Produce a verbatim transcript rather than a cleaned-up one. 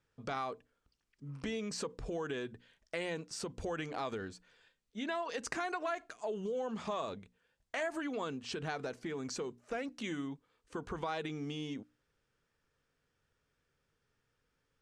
about being supported and supporting others. You know, it's kind of like a warm hug. Everyone should have that feeling. So thank you for providing me